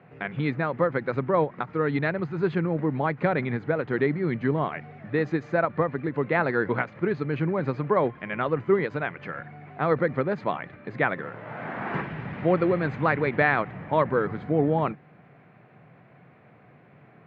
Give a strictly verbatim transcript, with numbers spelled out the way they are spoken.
And he is now perfect as a bro after a unanimous decision over Mike Cutting in his Bellator debut in July. This is set up perfectly for Gallagher, who has three submission wins as a bro and another three as an amateur. Our pick for this fight is Gallagher. For the women's lightweight bout, Harper, who's four one.